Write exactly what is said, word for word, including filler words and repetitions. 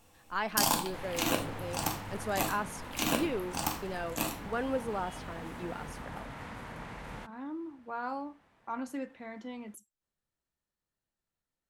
I had to do it very differently. And so I asked you, you know, when was the last time you asked for help? Um, well, honestly, with parenting, it's